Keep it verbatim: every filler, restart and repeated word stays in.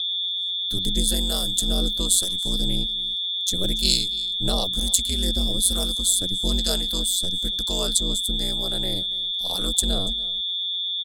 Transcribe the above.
తుది డిజైన్ నా అంచనాలతో సరిపోదని, చివరికి నా అభిరుచికి లేదా అవసరాలకు సరిపోని దానితో సరిపెట్టుకోవాల్సి వస్తుందేమోననే ఆలోచన